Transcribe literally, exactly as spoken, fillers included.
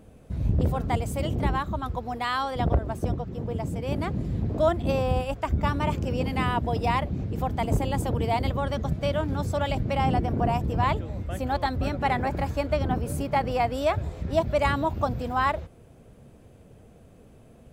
Y fortalecer el trabajo mancomunado de la conurbación Coquimbo y La Serena con eh, estas cámaras que vienen a apoyar y fortalecer la seguridad en el borde costero, no solo a la espera de la temporada estival, sino también para nuestra gente que nos visita día a día, y esperamos continuar